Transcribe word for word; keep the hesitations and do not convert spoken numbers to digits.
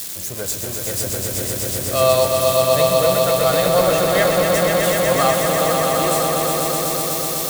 शुक्रिया शुक्रिया thank you very much. आपका आने का बहुत शुक्रिया।